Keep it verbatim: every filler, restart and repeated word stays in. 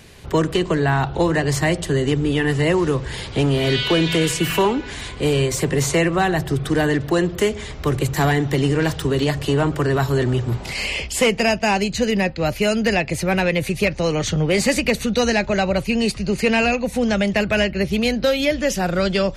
porque con la obra que se ha hecho de diez millones de euros en el puente de Sifón eh, se preserva la estructura del puente porque estaba en peligro las tuberías que iban por debajo del mismo. Se trata, ha dicho, de una actuación de la que se van a beneficiar todos los onubenses y que es fruto de la colaboración institucional, algo fundamental para el crecimiento y el desarrollo